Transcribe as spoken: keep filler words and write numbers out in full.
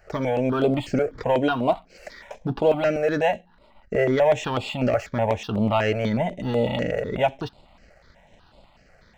Tamam, böyle bir sürü problem var. Bu problemleri de e, yavaş yavaş şimdi aşmaya başladım daha yeni yeni. E, yaklaşık